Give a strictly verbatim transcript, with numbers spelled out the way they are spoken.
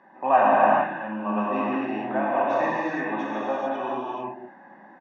Plana, amb la vedella col·locada al centre i les patates al damunt.